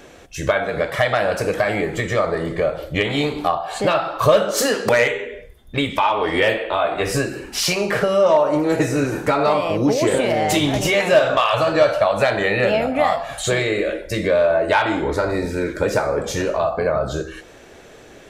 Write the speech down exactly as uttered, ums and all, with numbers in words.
举办这个开办了这个单元最重要的一个原因啊。那何志伟立法委员啊，也是新科哦，因为是刚刚补选，紧接着马上就要挑战连任了连任、啊，所以这个压力我相信是可想而知啊，可想而知。